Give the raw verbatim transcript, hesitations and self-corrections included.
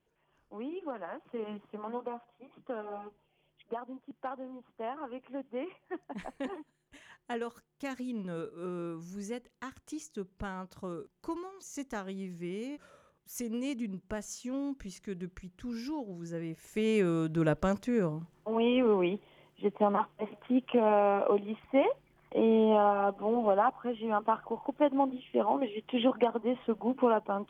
Oui, voilà, c'est, c'est mon nom d'artiste. Euh, je garde une petite part de mystère avec le D. Alors, Karine, euh, vous êtes artiste peintre. Comment c'est arrivé ? C'est né d'une passion, puisque depuis toujours, vous avez fait euh, de la peinture. Oui, oui, oui. J'étais en art plastique euh, au lycée. Et euh, bon, voilà, après, j'ai eu un parcours complètement différent, mais j'ai toujours gardé ce goût pour la peinture.